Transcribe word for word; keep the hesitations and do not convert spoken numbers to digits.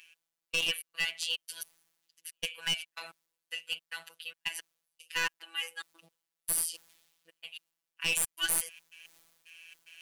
meio afogadinho. Ver como é que tá o ele tem que estar um pouquinho mais adocicado, mas não doce, né? Aí se você